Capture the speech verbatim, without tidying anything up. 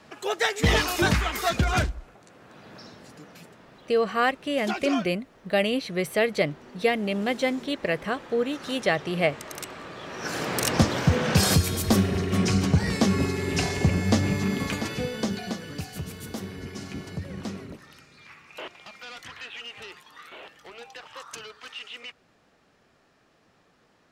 त्योहार के अंतिम दिन गणेश विसर्जन या निमज्जन की प्रथा पूरी की जाती है।